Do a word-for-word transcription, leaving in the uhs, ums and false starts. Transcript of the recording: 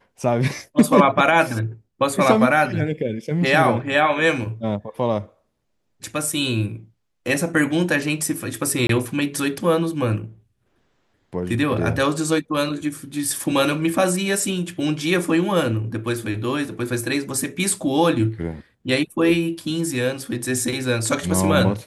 sabe? Posso falar a parada? Posso Isso falar a é mentira, parada? né, cara? Isso é Real, mentira. real mesmo. Ah, pode falar. Tipo assim, essa pergunta a gente se. fa- Tipo assim, eu fumei dezoito anos, mano. Pode Entendeu? crer. Até os dezoito anos de, de fumando eu me fazia assim. Tipo, um dia foi um ano, depois foi dois, depois foi três. Você pisca o Pode olho, crer. e aí foi quinze anos, foi dezesseis anos. Só que, tipo assim, Não, mano.